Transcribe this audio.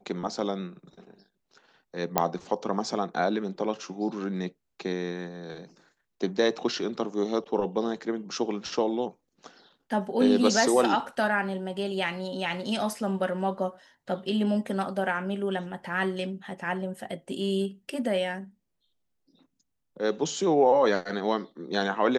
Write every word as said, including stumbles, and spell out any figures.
ممكن مثلا آه، بعد فترة مثلا أقل من ثلاث شهور إنك آه، تبدأي تخش انترفيوهات وربنا يكرمك بشغل إن شاء الله. طب آه، قولي بس هو بس ال- اكتر عن المجال، يعني يعني ايه اصلا برمجة؟ طب ايه اللي ممكن اقدر اعمله لما اتعلم؟ هتعلم في قد ايه كده يعني؟ آه، بصي هو اه يعني هو يعني هقول